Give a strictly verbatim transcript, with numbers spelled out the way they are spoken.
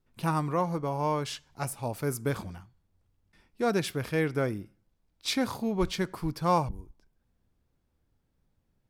که همراه باهاش از حافظ بخونم. یادش بخیر دایی، چه خوب و چه کوتاه بود.